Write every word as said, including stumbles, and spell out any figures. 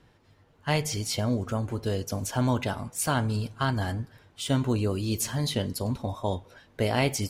埃及前武装部队总参谋长萨米·阿南宣布有意参选总统后，被埃及